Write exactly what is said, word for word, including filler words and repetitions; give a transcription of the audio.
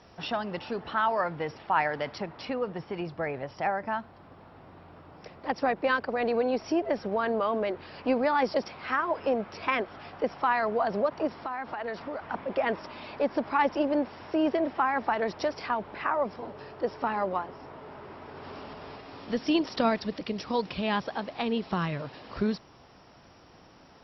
Showing the true power of this fire that took two of the city's bravest. Erica? That's right, Bianca, Randy, when you see this one moment, you realize just how intense this fire was, what these firefighters were up against. It surprised even seasoned firefighters just how powerful this fire was. The scene starts with the controlled chaos of any fire. Crews